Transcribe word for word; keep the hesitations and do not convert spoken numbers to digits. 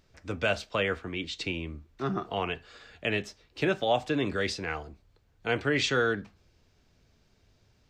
the best player from each team uh-huh. on it. And it's Kenneth Lofton and Grayson Allen. And I'm pretty sure